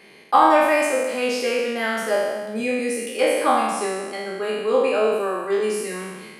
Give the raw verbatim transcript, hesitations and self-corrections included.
On their Facebook page, they've announced that new music is coming soon and the wait will be over really soon.